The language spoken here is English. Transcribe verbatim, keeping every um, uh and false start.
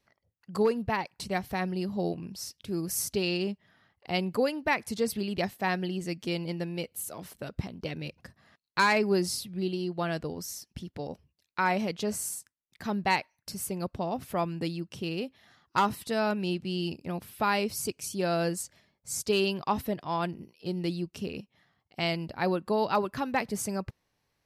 going back to their family homes to stay and going back to just really their families again in the midst of the pandemic. I was really one of those people. I had just come back to Singapore from the U K after maybe, you know, five, six years staying off and on in the U K. And I would go, I would come back to Singapore